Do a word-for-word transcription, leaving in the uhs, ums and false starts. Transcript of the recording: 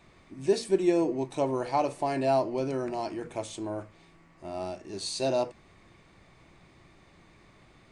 This video will cover how to find out whether or not your customer uh, is set up